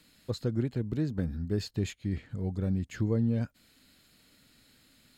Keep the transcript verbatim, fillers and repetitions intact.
Остагрите Брисбен без тежки ограничувания